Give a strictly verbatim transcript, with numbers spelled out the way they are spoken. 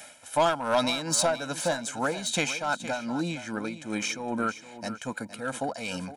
The farmer on the inside of the fence raised his shotgun leisurely to his shoulder and took a careful aim.